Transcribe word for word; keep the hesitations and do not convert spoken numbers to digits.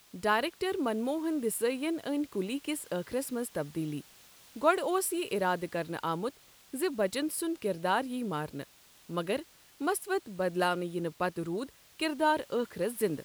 Director Manmohan دیسٲییَن أنۍ قُلی کِس ٲخرس منٛز تبدیٖلی، گۄڈٕ اوس یہِ اِرادٕ کرنہٕ آمُت زِ بچن سُنٛد کِردار یِیہِ مارنہٕ، مگر مسودٕ بدلاونہٕ یِنہٕ پتہٕ روٗد کِردار ٲخرس زِنٛدٕ۔